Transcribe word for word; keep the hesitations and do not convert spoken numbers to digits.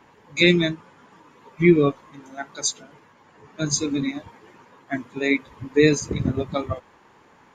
Gaiman grew up in Lancaster, Pennsylvania and played bass in a local rock band.